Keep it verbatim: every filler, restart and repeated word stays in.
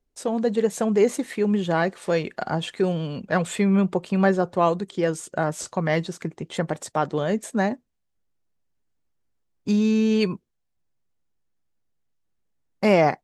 Som da direção desse filme já, que foi, acho que um, é um filme um pouquinho mais atual do que as, as comédias que ele te- tinha participado antes, né? E é,